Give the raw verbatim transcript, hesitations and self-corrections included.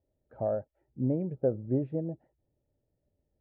car named the Vision